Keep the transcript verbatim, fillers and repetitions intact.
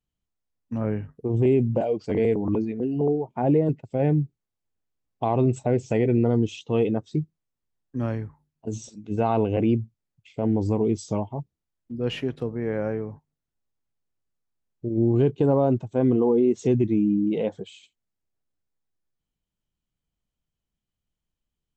ايوه. فيب بقى وسجاير والذي منه حاليا، انت فاهم. اعراض انسحاب السجاير ان انا مش طايق نفسي، ايوه، حاسس بزعل غريب، مش فاهم مصدره ايه الصراحه. ده شيء طبيعي، ايوه. وغير كده بقى انت فاهم اللي هو ايه، صدري قافش.